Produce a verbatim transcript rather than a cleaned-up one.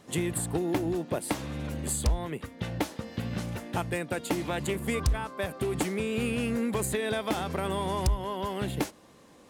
de desculpas e some. A tentativa de ficar perto de mim você leva pra longe.